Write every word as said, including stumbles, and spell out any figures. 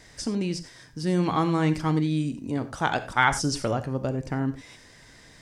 Some of these Zoom online comedy, you know, cl- classes, for lack of a better term,